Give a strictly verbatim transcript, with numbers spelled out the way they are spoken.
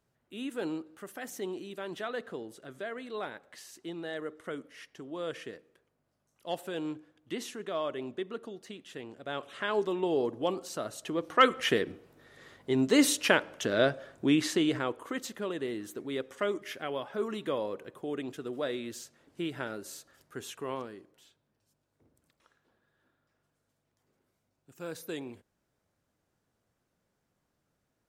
Even professing evangelicals are very lax in their approach to worship, often disregarding biblical teaching about how the Lord wants us to approach him. In this chapter, we see how critical it is that we approach our holy God according to the ways he has prescribed. The first thing